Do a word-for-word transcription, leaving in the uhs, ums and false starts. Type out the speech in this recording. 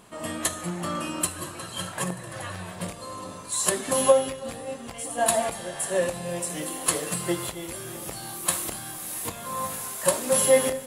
ฉันก็หวังเพื่อนในใจว่าเธอจะเก็บไปคิดคงไม่ใช่